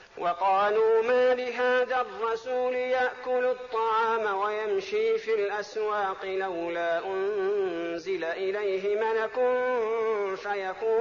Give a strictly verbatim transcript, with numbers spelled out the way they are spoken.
وقالوا ما لهذا الرسول يأكل الطعام ويمشي في الأسواق لولا أنزل إليه ملك فيكون